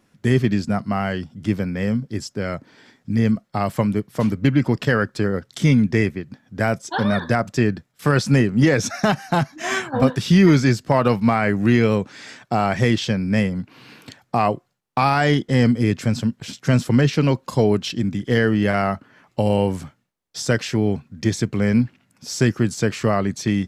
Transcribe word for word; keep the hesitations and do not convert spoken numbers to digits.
David is not my given name. It's the name uh, from the from the biblical character King David. That's ah. an adapted first name. Yes. Wow. But Hughes is part of my real uh, Haitian name. Uh, I am a transform transformational coach in the area of sexual discipline, sacred sexuality,